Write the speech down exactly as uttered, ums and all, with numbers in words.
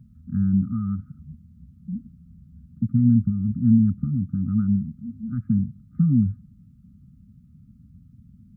and uh, became involved in the Apollo program, and actually through